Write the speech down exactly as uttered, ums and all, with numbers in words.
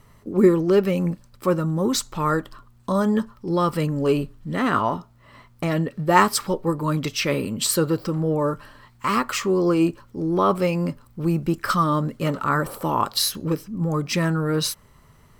We're living, for the most part, unlovingly now, and that's what we're going to change, so that the more actually loving we become in our thoughts, with more generous,